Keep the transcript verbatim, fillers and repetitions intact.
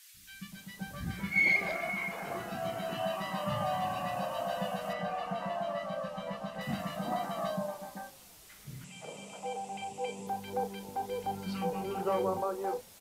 Załamanie